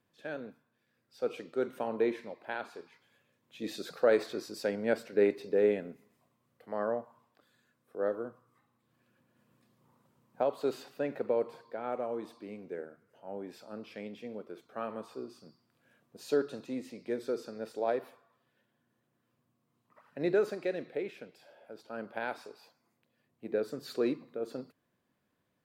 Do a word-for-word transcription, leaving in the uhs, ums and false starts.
ten, such a good foundational passage. Jesus Christ is the same yesterday, today, and tomorrow, forever. Helps us think about God always being there, always unchanging with his promises and the certainties he gives us in this life. And he doesn't get impatient as time passes. He doesn't sleep, doesn't